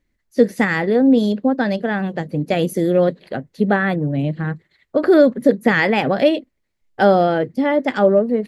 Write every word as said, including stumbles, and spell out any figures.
ศึกษาเรื่องนี้เพราะว่าตอนนี้กำลังตัดสินใจซื้อรถกับที่บ้านอยู่ไงคะก็คือศึกษาแหละว่าเอ๊ะเอ่อถ้าจะเอารถไฟ